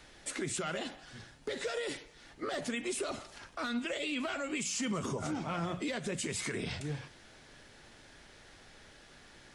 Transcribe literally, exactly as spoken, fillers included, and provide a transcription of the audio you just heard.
Scrisoarea pe care mi-a trimis-o Andrei Ivanovici Șimăhov. Iată ce scrie.